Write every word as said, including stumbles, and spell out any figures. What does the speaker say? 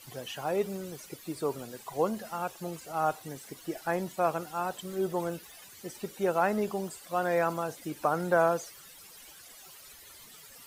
unterscheiden. Es gibt die sogenannten Grundatmungsarten, es gibt die einfachen Atemübungen, es gibt die Reinigungspranayamas, die Bandhas.